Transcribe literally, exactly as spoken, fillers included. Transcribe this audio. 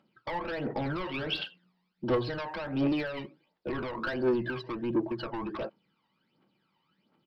Horren ondorioz, dozenaka milioi euro galdu dituzte diru kutxa publikoan.